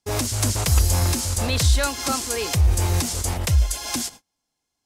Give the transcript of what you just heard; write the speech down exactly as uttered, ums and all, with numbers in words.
Mission complete.